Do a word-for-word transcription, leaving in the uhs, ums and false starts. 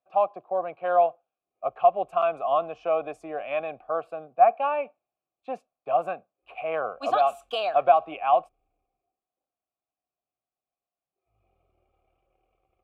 talked to Corbin Carroll a couple times on the show this year and in person. That guy just doesn't care He's about, not scared. about the outside.